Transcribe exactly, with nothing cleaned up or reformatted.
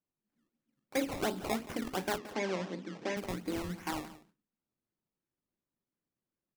Its objective at that time was the defense of the empire.